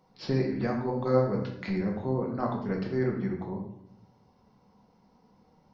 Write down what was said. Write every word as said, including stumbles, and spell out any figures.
tse ibyangombwa batubwira ko nta koperative y'urubyiruko